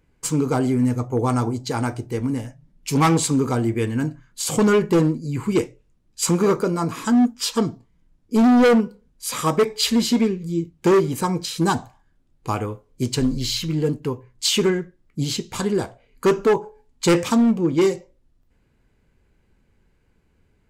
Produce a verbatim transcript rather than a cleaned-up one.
선거관리위원회가 보관하고 있지 않았기 때문에 중앙선거관리위원회는 손을 댄 이후에 선거가 끝난 한참 일 년 사백칠십 일이 더 이상 지난 바로 이천이십일 년도 칠월 이십팔일 날 그것도 재판부의